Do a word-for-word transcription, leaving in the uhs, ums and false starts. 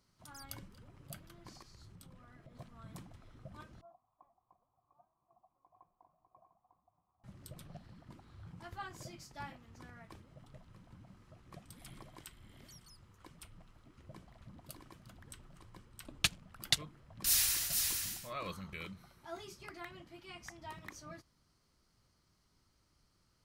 five minus four is one. One I found six diamonds already. Oop. Well, that wasn't good. At least your diamond pickaxe and diamond sword